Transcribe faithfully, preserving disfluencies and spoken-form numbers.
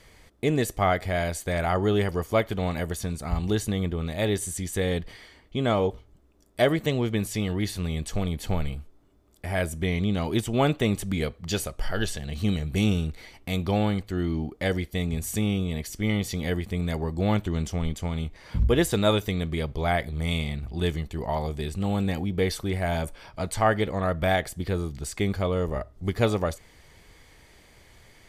in this podcast that I really have reflected on ever since I'm um, listening and doing the edits is he said, you know, everything we've been seeing recently in twenty twenty has been, you know, it's one thing to be a just a person, a human being, and going through everything and seeing and experiencing everything that we're going through in twenty twenty. But it's another thing to be a black man living through all of this, knowing that we basically have a target on our backs because of the skin color of our, because of our